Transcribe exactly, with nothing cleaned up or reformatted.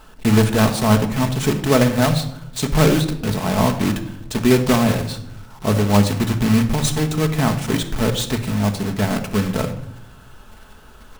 He lived outside a counterfeit dwelling house, supposed, as I argued, to be a dyer's, otherwise it would have been impossible to account for his perch sticking out of the garret window.